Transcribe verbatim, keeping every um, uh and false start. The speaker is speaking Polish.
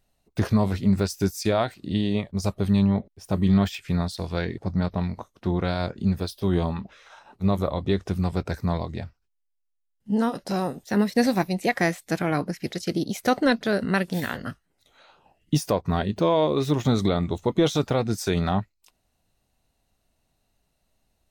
tych nowych inwestycjach i zapewnieniu stabilności finansowej podmiotom, które inwestują w nowe obiekty, w nowe technologie. No to samofinansowa, więc jaka jest rola ubezpieczycieli? Istotna czy marginalna? Istotna i to z różnych względów. Po pierwsze tradycyjna.